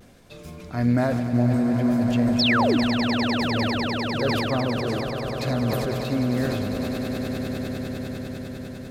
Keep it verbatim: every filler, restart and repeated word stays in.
I met when we were doing the James Brown. That's probably ten or fifteen years ago.